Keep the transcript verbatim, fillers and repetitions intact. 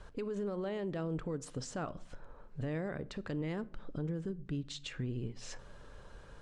It was in a land down towards the south. There I took a nap under the beech trees.